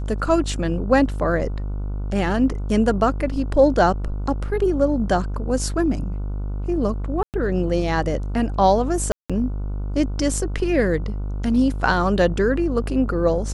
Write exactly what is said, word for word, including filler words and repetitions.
The coachman went for it, and in the bucket he pulled up, a pretty little duck was swimming. He looked wonderingly at it, and all of a sudden it disappeared, and he found a dirty-looking girl